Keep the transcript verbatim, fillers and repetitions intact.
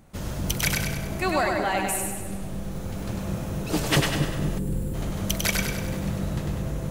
Good work, Legs.